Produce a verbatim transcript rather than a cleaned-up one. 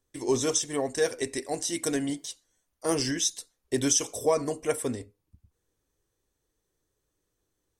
aux heures supplémentaires était anti-économique, injuste et de surcroît non plafonnée.